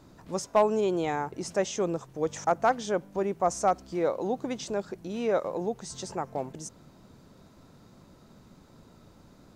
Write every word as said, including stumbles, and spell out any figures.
восполнения истощенных почв, а также при посадке луковичных и лука с чесноком.